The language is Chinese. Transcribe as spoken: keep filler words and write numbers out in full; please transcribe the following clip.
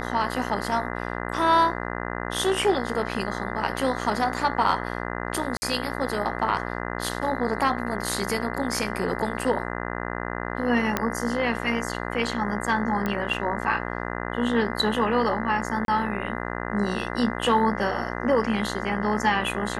话，就好像他失去了这个平衡吧，就好像他把重心或者把生活的大部分的时间都贡献给了工作。对，我其实也非非常的赞同你的说法，就是九九六的话，相当于你一周的六天时间都在说是